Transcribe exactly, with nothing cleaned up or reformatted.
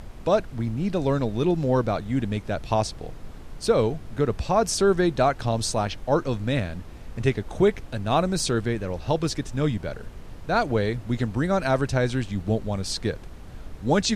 But we need to learn a little more about you to make that possible. So go to podsurvey.com slash artofman and take a quick, anonymous survey that will help us get to know you better. That way, we can bring on advertisers you won't want to skip. Once you